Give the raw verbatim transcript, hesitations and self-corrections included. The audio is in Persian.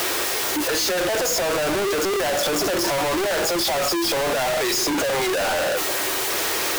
شرکت سازنده اجازه دسترسی به تمامی اجزای شخصی شما در فیسبوک را می‌دهد.